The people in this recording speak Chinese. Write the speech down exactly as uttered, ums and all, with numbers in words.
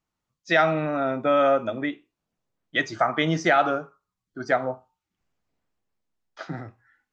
这样的能力也挺方便一下的，就这样咯。